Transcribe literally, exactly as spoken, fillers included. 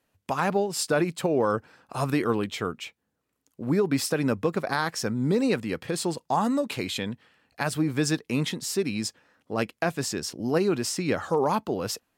Bible study tour of the early church. We'll be studying the book of Acts and many of the epistles on location as we visit ancient cities like Ephesus, Laodicea, Hierapolis,